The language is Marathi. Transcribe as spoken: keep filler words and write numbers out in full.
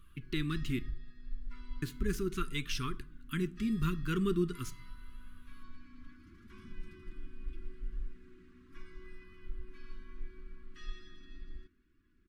इट्टेमध्ये एस्प्रेसोचा एक शॉट आणि तीन भाग गरम दूध असतं.